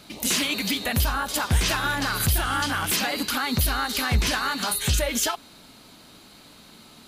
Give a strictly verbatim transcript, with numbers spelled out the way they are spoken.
Dich lege wie dein Vater, danach Zahnarzt, weil du keinen Zahn, keinen Plan hast. Stell dich auf.